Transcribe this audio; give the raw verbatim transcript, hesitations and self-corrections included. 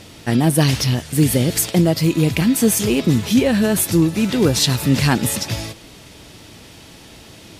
An deiner Seite. Sie selbst änderte ihr ganzes Leben. Hier hörst du, wie du es schaffen kannst.